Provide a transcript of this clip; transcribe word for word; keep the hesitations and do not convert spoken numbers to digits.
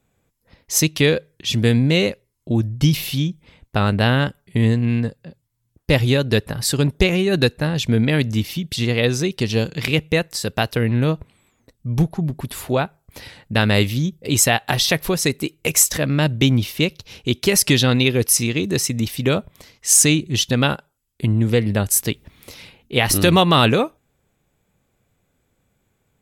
c'est que je me mets au défi pendant une période de temps. Sur une période de temps, je me mets un défi, puis j'ai réalisé que je répète ce pattern-là beaucoup, beaucoup de fois dans ma vie, et ça, à chaque fois, ça a été extrêmement bénéfique. Et qu'est-ce que j'en ai retiré de ces défis-là? C'est justement une nouvelle identité. Et à ce mmh. moment-là,